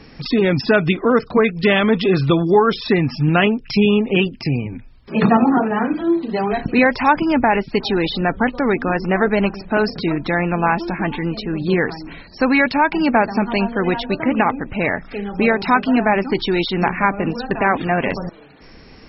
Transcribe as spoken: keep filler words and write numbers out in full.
C N said the earthquake damage is the worst since nineteen eighteen. We are talking about a situation that Puerto Rico has never been exposed to during the last one hundred two years. So we are talking about something for which we could not prepare. We are talking about a situation that happens without notice.